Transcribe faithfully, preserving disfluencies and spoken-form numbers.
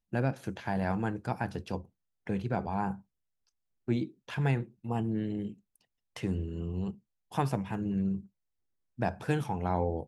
แล้วแบบสุดท้ายแล้วมันก็อาจจะจบโดยที่แบบว่าวิทำไมมันถึงความสัมพันธ์แบบเพื่อนของเรา